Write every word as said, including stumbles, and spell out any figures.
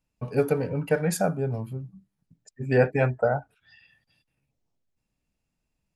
Eu também, eu não quero nem saber não, viu. Se vier tentar